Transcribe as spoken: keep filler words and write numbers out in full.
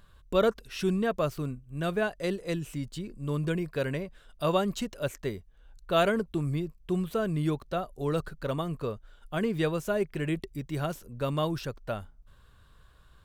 परत शून्यापासून नव्या एल.एल.सी.ची नोंदणी करणे अवांछित असते, कारण तुम्ही तुमचा नियोक्ता ओळख क्रमांक आणि व्यवसाय क्रेडिट इतिहास गमावू शकता.